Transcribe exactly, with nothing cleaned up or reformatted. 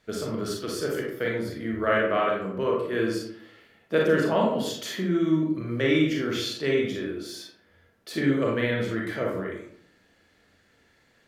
Some of the specific things that you write about in the book is that there's almost two major stages to a man's recovery.